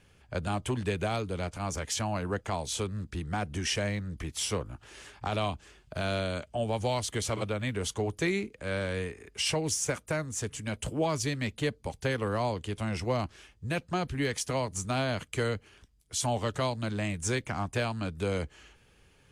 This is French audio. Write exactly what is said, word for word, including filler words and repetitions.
euh, dans tout le dédale de la transaction Erik Karlsson, puis Matt Duchene, puis tout ça. Là. Alors, euh, on va voir ce que ça va donner de ce côté. Euh, chose certaine, c'est une troisième équipe pour Taylor Hall, qui est un joueur nettement plus extraordinaire que son record ne l'indique en termes de